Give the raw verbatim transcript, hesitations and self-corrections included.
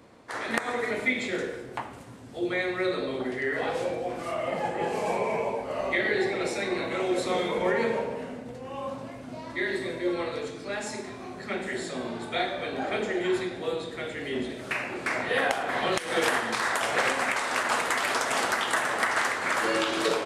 And now we're going to feature Old Man Rhythm over here. Gary's going to sing a good old song for you. Gary's going to do one of those classic country songs, back when country music was country music. Yeah, one of the good ones.